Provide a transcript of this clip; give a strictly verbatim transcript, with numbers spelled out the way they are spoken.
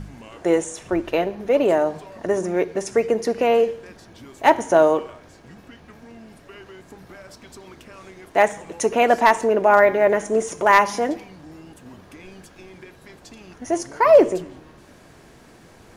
this freaking video, this this freaking two K episode. That's Tequila passing me the ball right there, and that's me splashing. This is crazy.